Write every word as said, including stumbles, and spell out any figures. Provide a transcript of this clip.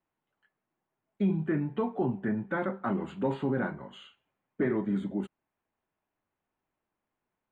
Intentó contentar a los dos soberanos, pero disgustó